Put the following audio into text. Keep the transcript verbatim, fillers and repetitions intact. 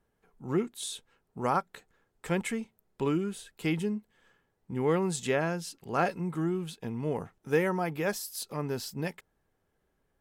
Roots, rock, country, blues, Cajun, New Orleans jazz, Latin grooves, and more. They are my guests on this next